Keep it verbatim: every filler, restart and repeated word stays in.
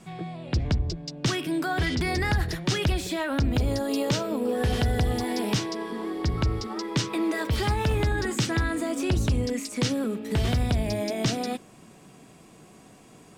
We can go to dinner, we can share a meal your way. And I'll play you the songs that you used to play.